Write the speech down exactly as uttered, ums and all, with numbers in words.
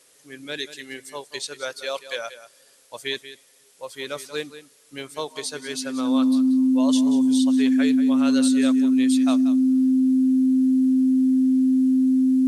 من ملك من فوق سبعة أرقعة، وفي وفي لفظ من فوق سبع سماوات، وأصله في الصحيحين، وهذا سياق ابن إسحاق.